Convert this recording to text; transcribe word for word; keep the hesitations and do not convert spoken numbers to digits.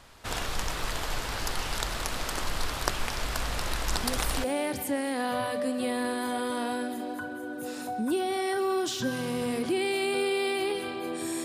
Сердце огня, неужели